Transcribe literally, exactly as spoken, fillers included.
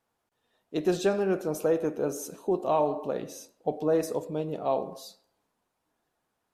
It is generally translated as "Hoot Owl Place" or "Place of Many Owls".